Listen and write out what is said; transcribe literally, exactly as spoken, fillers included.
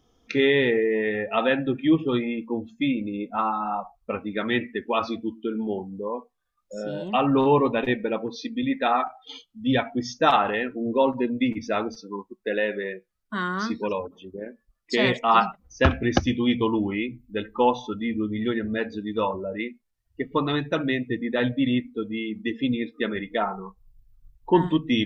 che avendo chiuso i confini a praticamente quasi tutto il mondo, eh, Sì. a loro darebbe la possibilità di acquistare un Golden Visa, queste sono tutte leve Ah, psicologiche, che certo. ha sempre istituito lui, del costo di due milioni e mezzo di dollari, che fondamentalmente ti dà il diritto di definirti americano, con Ah, tutti